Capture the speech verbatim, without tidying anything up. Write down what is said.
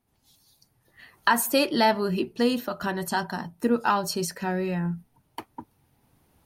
At state level he played for Karnataka throughout his career.